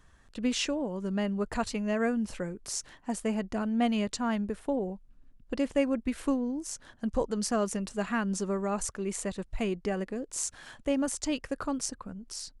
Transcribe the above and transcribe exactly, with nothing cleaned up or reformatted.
To be sure, the men were cutting their own throats, as they had done many a time before, but if they would be fools, and put themselves into the hands of a rascally set of paid delegates, they must take the consequence.